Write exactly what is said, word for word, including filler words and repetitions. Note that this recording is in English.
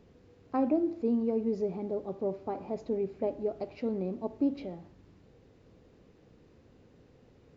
I don't think your user handle or profile has to reflect your actual name or picture